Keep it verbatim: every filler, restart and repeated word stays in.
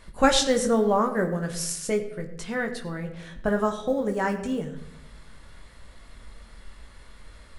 The question is no longer one of sacred territory, but of a holy idea.